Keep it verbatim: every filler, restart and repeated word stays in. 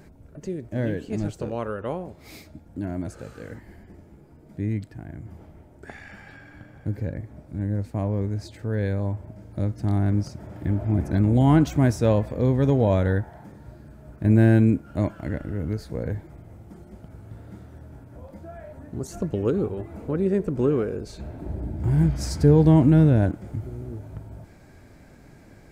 Dude, all you right, can't touch the up. water at all. No, I messed up there. Big time. Okay, I'm gonna follow this trail of times and points and launch myself over the water. And then, oh, I gotta go this way. What's the blue? What do you think the blue is? I still don't know that.